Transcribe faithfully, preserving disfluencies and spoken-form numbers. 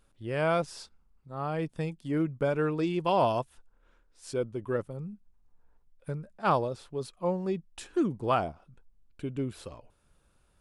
"Yes, I think you'd better leave off," said the Gryphon, and Alice was only too glad to do so.